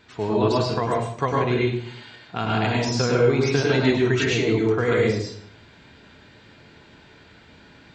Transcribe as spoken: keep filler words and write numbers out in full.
for loss of prof property, uh, and so we certainly do appreciate your prayers.